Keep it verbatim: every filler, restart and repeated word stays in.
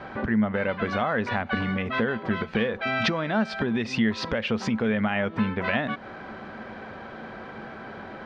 Primavera Bazaar is happening May third through the fifth. Join us for this year's special Cinco de Mayo themed event.